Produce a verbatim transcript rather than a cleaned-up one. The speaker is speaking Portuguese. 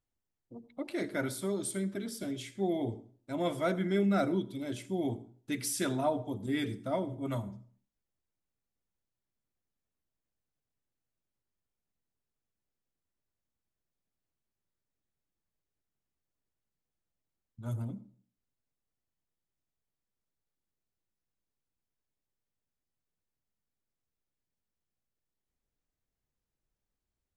Ok, cara, isso, isso é interessante. Tipo, é uma vibe meio Naruto, né? Tipo, ter que selar o poder e tal, ou não? Aham.